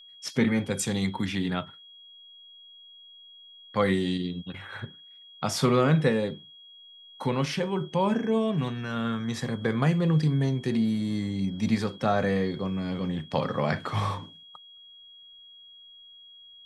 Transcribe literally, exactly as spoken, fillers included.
sperimentazioni in cucina. Poi assolutamente conoscevo il porro, non eh, mi sarebbe mai venuto in mente di, di risottare con, con il porro, ecco.